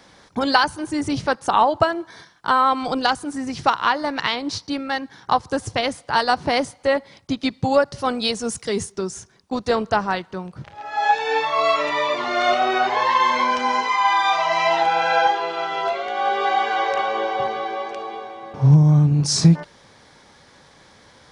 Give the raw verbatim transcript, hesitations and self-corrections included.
Und lassen Sie sich verzaubern ähm, und lassen Sie sich vor allem einstimmen auf das Fest aller Feste, die Geburt von Jesus Christus. Gute Unterhaltung. Und sie